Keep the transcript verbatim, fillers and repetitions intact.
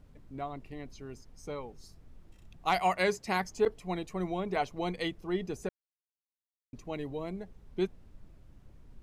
non-cancerous cells. I R S tax tip twenty twenty-one dash one eighty-three, December twenty-one.